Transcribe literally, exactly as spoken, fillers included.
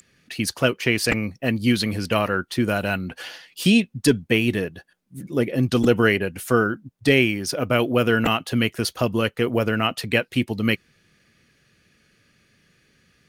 he's clout chasing and using his daughter to that end. He debated like and deliberated for days about whether or not to make this public, whether or not to get people to make